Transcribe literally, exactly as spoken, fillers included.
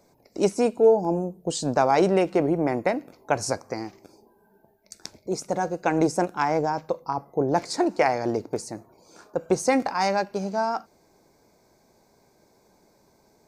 इसी को हम कुछ दवाई लेके भी मेंटेन कर सकते हैं। इस तरह के कंडीशन आएगा तो आपको लक्षण क्या आएगा लेग पेशेंट, तो पेशेंट आएगा कहेगा